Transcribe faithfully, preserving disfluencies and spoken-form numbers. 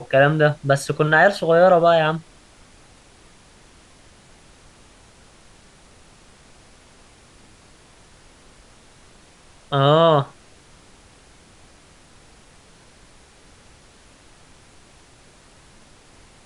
والكلام ده، بس كنا عيال صغيرة بقى يا عم. اه.